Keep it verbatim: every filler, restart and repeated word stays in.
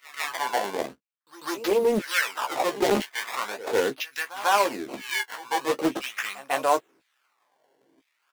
Redeeming against search value and all